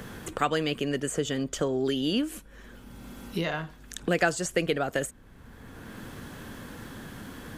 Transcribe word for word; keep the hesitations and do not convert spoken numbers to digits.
probably making the decision to leave. Yeah. Like, I was just thinking about this.